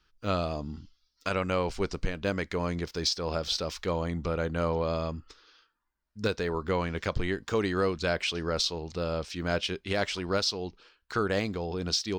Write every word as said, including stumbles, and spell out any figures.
Um, I don't know if with the pandemic going, if they still have stuff going, but I know um, that they were going a couple of years. Cody Rhodes actually wrestled uh, a few matches. He actually wrestled Kurt Angle in a steel